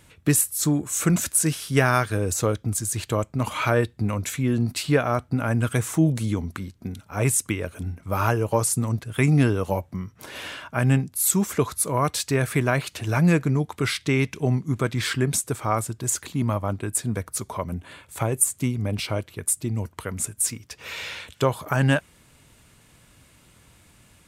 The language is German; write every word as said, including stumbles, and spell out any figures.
Bis zu fünfzig Jahre sollten sie sich dort noch halten und vielen Tierarten ein Refugium bieten. Eisbären, Walrossen und Ringelrobben. Einen Zufluchtsort, der vielleicht lange genug besteht, um über die schlimmste Phase des Klimawandels hinwegzukommen, falls die Menschheit jetzt die Notbremse zieht. Doch eine